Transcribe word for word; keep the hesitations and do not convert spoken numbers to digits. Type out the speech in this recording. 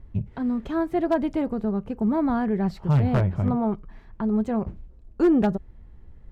あのキャンセルが出てることが結構まあまああるらしくて、はいはいはい、そのもあのもちろん運だと